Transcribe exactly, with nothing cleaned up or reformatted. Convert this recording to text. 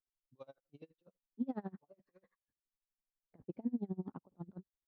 Iya. Tapi kan yang aku tonton